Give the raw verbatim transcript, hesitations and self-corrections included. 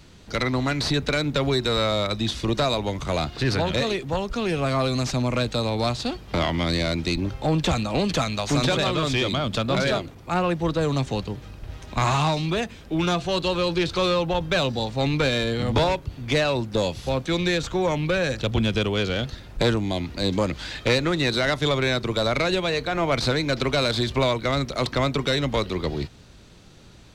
Carrer Numància trenta-vuit, a disfrutar del bon halà. Vol que li, vol que li regali una samarreta del Barça? Home, ja en tinc. O un xandall, un xandall. Un xandall, sí, home, un xandall, sí. Ara li portaré una foto. Ah, hombre, una foto del disco del Bob Geldof, hombre. Bob Geldof. Foti un disco, hombre. Que punyetero és, eh? És un mam. Eh, bueno, eh, Núñez, agafi la primera trucada. Rayo Vallecano, Barça, vinga, trucada, sisplau. El que van, els que van trucar ahir no poden trucar avui.